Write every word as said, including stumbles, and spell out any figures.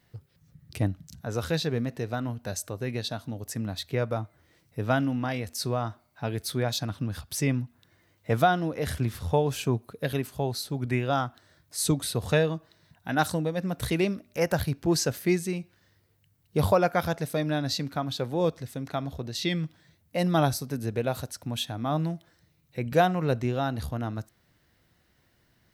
כן, אז אחרי שבאמת הבנו את האסטרטגיה שאנחנו רוצים להשקיע בה, הבנו מהי התשואה הרצויה שאנחנו מחפשים, הבנו איך לבחור שוק, איך לבחור סוג דירה, סוג סוחר, אנחנו באמת מתחילים את החיפוש הפיזי, יכול לקחת לפעמים לאנשים כמה שבועות, לפעמים כמה חודשים, אין מה לעשות את זה בלחץ כמו שאמרנו, הגענו לדירה הנכונה.